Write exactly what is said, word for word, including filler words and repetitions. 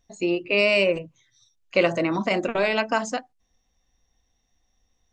así que, que los tenemos dentro de la casa